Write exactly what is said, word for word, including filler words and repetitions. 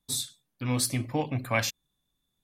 the most important question